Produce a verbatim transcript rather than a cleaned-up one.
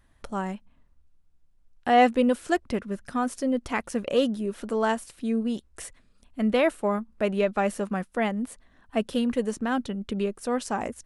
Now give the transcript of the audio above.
Reply. I have been afflicted with constant attacks of ague for the last few weeks, and therefore, by the advice of my friends, I came to this mountain to be exorcised.